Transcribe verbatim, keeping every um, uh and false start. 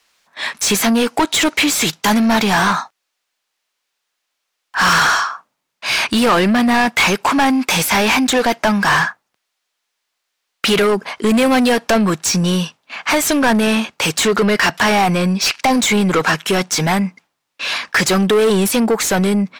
지상의 꽃으로 필 수 있다는 말이야. 아, 이 얼마나 달콤한 대사의 한 줄 같던가. 비록 은행원이었던 모친이 한순간에 대출금을 갚아야 하는 식당 주인으로 바뀌었지만 그 정도의 인생 곡선은